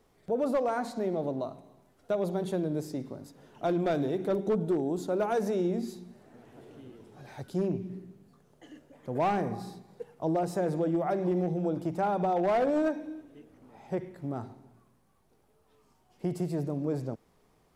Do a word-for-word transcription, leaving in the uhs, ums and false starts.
What was the last name of Allah that was mentioned in this sequence? Al-Malik, Al-Quddus, Al-Aziz, Al-Hakim, the wise. Allah says, وَيُعَلِّمُهُمُ الْكِتَابَ وَالْحِكْمَةِ. He teaches them wisdom.